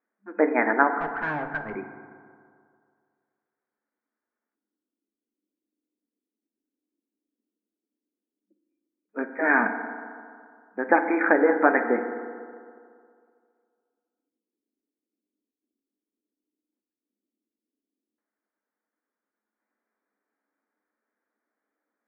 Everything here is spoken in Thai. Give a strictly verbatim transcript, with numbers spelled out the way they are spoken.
มันเป็นไงนะเล่าคร่าวๆสักหน่อยดิรู้จักรู้จักที่เคยเล่นตอนเด็กๆ